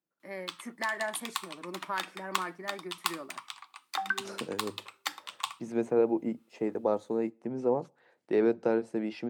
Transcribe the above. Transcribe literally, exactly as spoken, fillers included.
e, Türklerden seçmiyorlar. Onu partiler markiler götürüyorlar. Evet. Biz mesela bu şeyde Barcelona'ya gittiğimiz zaman devlet dairesinde bir işimiz